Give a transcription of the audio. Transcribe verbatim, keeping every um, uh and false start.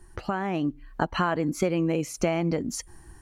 playing a part in setting these standards.